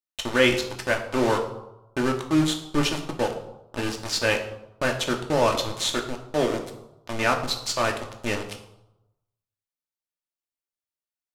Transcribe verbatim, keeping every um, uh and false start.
To raise the trap door, the recluse pushes the bolt, that is to say, plants her claws in certain holes on the opposite side of the hinge.